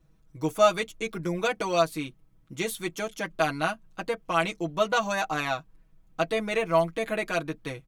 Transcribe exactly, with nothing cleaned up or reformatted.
ਗੁਫ਼ਾ ਵਿੱਚ ਇੱਕ ਡੂੰਘਾ ਟੋਆ ਸੀ ਜਿਸ ਵਿੱਚੋਂ ਚੱਟਾਨਾਂ ਅਤੇ ਪਾਣੀ ਉਬਲਦਾ ਹੋਇਆ ਆਇਆ ਅਤੇ ਮੇਰੇ ਰੋਂਗਟੇ ਖੜ੍ਹੇ ਕਰ ਦਿੱਤੇ।